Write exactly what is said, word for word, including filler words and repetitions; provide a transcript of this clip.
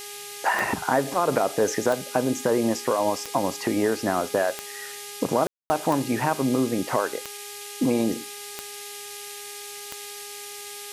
I've thought about this because I've, I've been studying this for almost almost two years now, is that with a lot of platforms, you have a moving target, meaning